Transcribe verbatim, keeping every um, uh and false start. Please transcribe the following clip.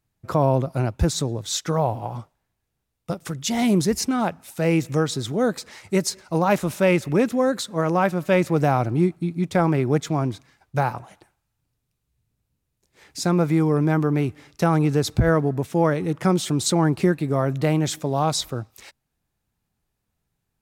called an epistle of straw. But for James, it's not faith versus works. It's a life of faith with works or a life of faith without them. You, you, you tell me which one's valid. Some of you will remember me telling you this parable before. It, it comes from Søren Kierkegaard, the Danish philosopher.